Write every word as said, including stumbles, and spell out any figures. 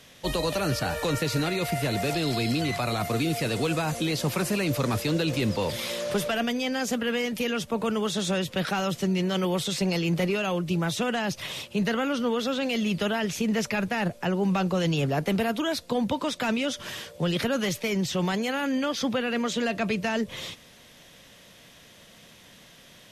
Autocotransa, concesionario oficial B M W Mini para la provincia de Huelva, les ofrece la información del tiempo. Pues para mañana se prevén cielos poco nubosos o despejados, tendiendo a nubosos en el interior a últimas horas. Intervalos nubosos en el litoral, sin descartar algún banco de niebla. Temperaturas con pocos cambios o un ligero descenso. Mañana no superaremos en la capital